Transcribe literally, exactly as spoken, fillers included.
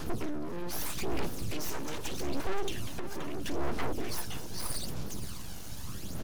The rose tree is allegedly haunted according to local customs.